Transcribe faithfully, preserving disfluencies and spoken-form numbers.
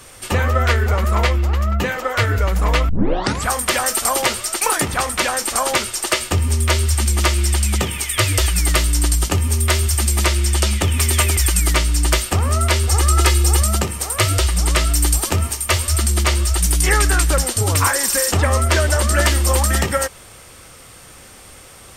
Never heard of sound, never heard of sound. Champion sound, my champion sound. Hear them, I say champion and play the rowdy girl.